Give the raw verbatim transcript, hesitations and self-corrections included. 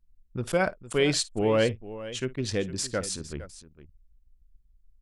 The fat-faced boy shook his head disgustedly.